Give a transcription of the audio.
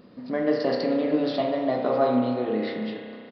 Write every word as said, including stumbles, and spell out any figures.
It's meant as testimony to the strength and depth of our unique relationship.